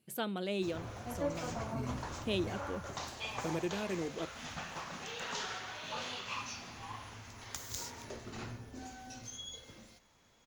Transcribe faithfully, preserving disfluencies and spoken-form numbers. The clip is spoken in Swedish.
samma lejon som man hejar på. Ja, men det där är nog att